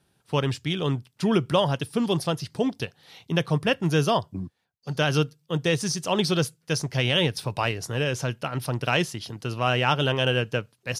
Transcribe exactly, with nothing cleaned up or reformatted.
vor dem Spiel und Drew LeBlanc hatte fünfundzwanzig Punkte in der kompletten Saison. Mhm. Und da, also, und der, es ist jetzt auch nicht so, dass dessen Karriere jetzt vorbei ist, ne? Der ist halt Anfang dreißig und das war jahrelang einer der, der besten